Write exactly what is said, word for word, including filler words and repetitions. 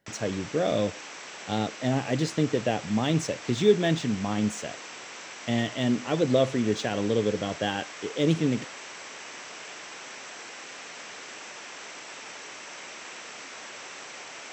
That's how you grow. Uh, and I, I just think that that mindset, because you had mentioned mindset, and, and I would love for you to chat a little bit about that. Anything that